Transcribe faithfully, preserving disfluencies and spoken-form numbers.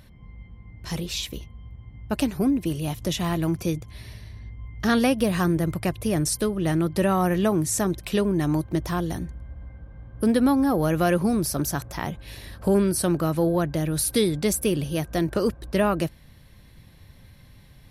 Parishvi. Vad kan hon vilja efter så här lång tid? Han lägger handen på kaptenstolen och drar långsamt klorna mot metallen. Under många år var det hon som satt här. Hon som gav order och styrde stillheten på uppdrag.